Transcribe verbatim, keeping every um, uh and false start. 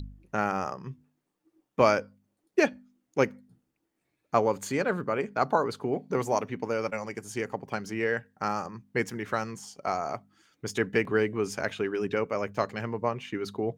Um, but yeah, like I loved seeing everybody. That part was cool. There was a lot of people there that I only get to see a couple times a year. Um, made some new friends. Uh, Mister Big Rig was actually really dope. I like talking to him a bunch. He was cool.